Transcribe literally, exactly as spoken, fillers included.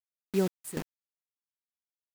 よっつ。